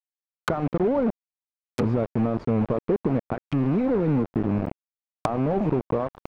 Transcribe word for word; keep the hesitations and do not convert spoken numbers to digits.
контроль за финансовыми потоками, оперирование перемен, оно в руках